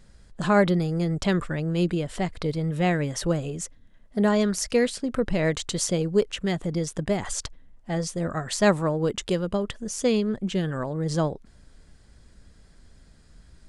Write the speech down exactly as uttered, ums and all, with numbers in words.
Hardening and tempering may be effected in various ways, and I am scarcely prepared to say which method is the best, as there are several which give about the same general result.